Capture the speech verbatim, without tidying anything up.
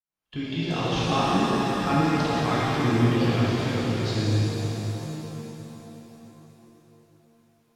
Durch diese Aussprache kann sich die Frage für gewöhnlich